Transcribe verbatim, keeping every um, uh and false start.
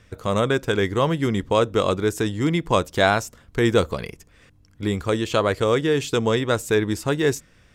کانال تلگرام یونیپاد به آدرس یونیپادکست پیدا کنید. لینک های شبکه های اجتماعی و سرویس های